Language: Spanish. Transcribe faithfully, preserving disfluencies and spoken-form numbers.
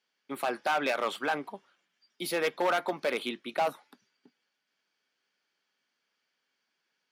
infaltable arroz blanco y se decora con perejil picado.